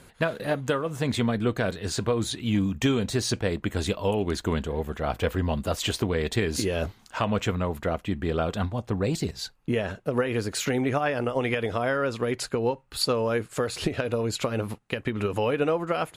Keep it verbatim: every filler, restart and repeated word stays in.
Now, um, there are other things you might look at. Is suppose you do anticipate, because you always go into overdraft every month. That's just the way it is. Yeah. How much of an overdraft you'd be allowed and what the rate is. Yeah, the rate is extremely high and only getting higher as rates go up. So I firstly, I'd always try and get people to avoid an overdraft.